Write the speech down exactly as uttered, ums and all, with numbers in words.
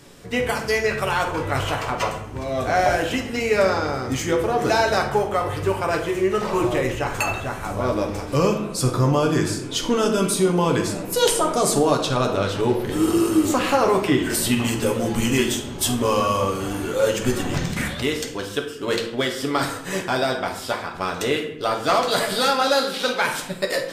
ديك عطيني قرعه كوكا شحبه. آه جيب لي دي شويه فرابل. لا لا كوكا وحده اخرى جيب لي نضرب جاي شحبه شحبه. والله اه ساكا ماليس. شكون هذا مسيو ماليس؟ سي ساكا سواتش هذا شوفي. صحا روكي. سيني دا موبيليت تما عجبتني. ليش وسب شوي شوي سما على البحث صحه فادي لا زاو لا لا لا البحث